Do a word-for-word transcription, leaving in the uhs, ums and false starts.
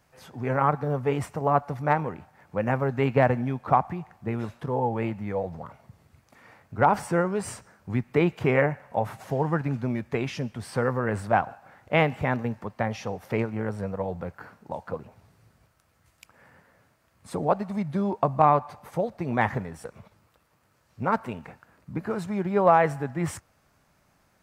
we are going to waste a lot of memory. Whenever they get a new copy, they will throw away the old one. Graph service will take care of forwarding the mutation to server as well, and handling potential failures and rollback locally. So what did we do about faulting mechanism? Nothing, because we realized that this